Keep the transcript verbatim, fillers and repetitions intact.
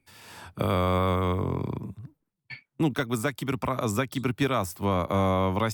ну, как бы за, киберпро... за киберпиратство в России